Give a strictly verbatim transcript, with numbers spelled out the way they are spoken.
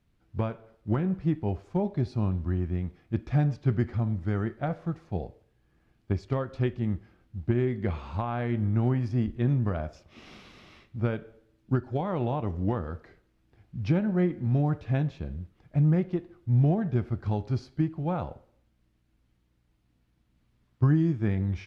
But when people focus on breathing, it tends to become very effortful. They start taking big, high, noisy in-breaths that require a lot of work, generate more tension, and make it more difficult to speak well. Breathing